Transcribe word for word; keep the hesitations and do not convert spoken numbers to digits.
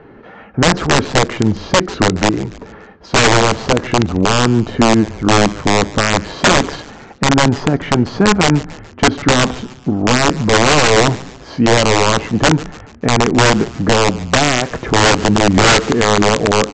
And that's where section six would be. So we have sections one, two, three, four, five, six, and then section seven just drops right below Seattle, Washington, and it would go back toward the New York area or